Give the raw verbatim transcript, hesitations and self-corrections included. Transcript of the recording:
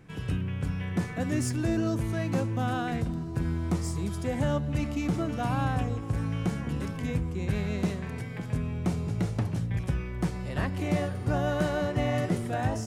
And this little thing of mine seems to help me keep alive and kicking. And I can't run any faster.